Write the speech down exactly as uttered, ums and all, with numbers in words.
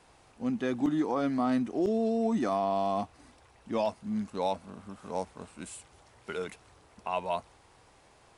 Und der Gully Oil meint, oh ja, ja, ja, ja, das ist blöd, aber